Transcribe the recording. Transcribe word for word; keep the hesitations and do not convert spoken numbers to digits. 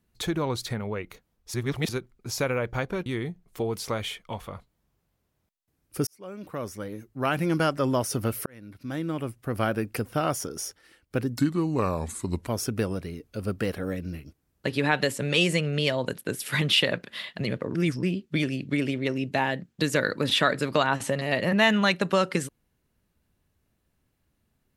two dollars ten a week. So if you visit the Saturday Paper, you forward slash offer. For Sloane Crosley, writing about the loss of a friend may not have provided catharsis, but it did allow for the possibility of a better ending. Like, you have this amazing meal that's this friendship, and then you have a really, really, really, really, really bad dessert with shards of glass in it. And then, like, the book is